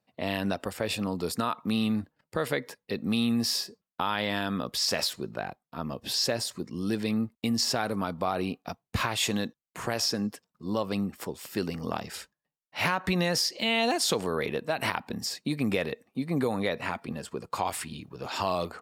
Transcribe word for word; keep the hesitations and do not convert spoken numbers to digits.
And that professional does not mean perfect. It means I am obsessed with that. I'm obsessed with living inside of my body a passionate, present, loving, fulfilling life. Happiness, eh, that's overrated. That happens. You can get it. You can go and get happiness with a coffee, with a hug,